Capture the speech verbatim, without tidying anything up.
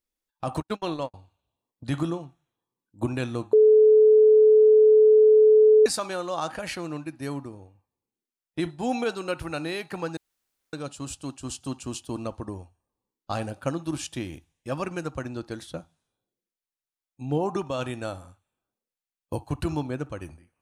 ఆ కుటుంబంలో దిగులు, గుండెల్లో సమయంలో ఆకాశం నుండి దేవుడు ఈ భూమి మీద ఉన్నటువంటి అనేక మందిగా చూస్తూ చూస్తూ చూస్తూ ఉన్నప్పుడు ఆయన కనుదృష్టి ఎవరి మీద పడిందో తెలుసా? మోడు బారిన ఒక కుటుంబం మీద పడింది.